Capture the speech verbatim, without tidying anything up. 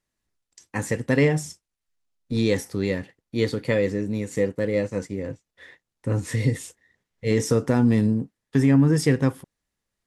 hacer tareas y estudiar. Y eso que a veces ni hacer tareas hacías. Entonces, eso también, pues digamos de cierta forma.